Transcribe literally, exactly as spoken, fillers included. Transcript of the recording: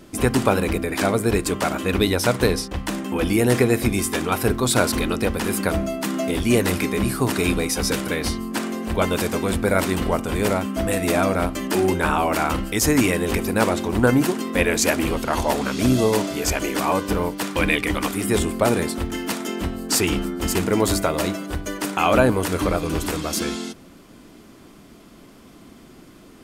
¿Dijiste a tu padre que te dejabas derecho para hacer bellas artes? ¿O el día en el que decidiste no hacer cosas que no te apetezcan? El día en el que te dijo que ibais a ser tres. Cuando te tocó esperarle un cuarto de hora, media hora, una hora. Ese día en el que cenabas con un amigo, pero ese amigo trajo a un amigo y ese amigo a otro. O en el que conociste a sus padres. Sí, siempre hemos estado ahí. Ahora hemos mejorado nuestro envase.